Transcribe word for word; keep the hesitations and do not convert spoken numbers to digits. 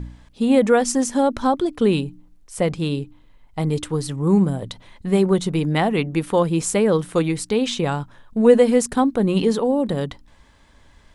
"He addresses her publicly," said he, "and it was rumored they were to be married before he sailed for Eustatia, whither his company is ordered."